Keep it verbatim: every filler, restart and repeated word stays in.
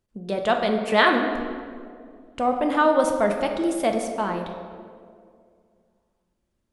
Get up and tramp. Torpenhow was perfectly satisfied.